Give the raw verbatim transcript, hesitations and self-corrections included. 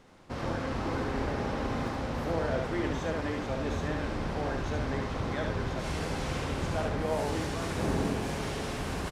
Four, uh, three and seven eighths on this end, and four and seven eighths on the other. It's got to be all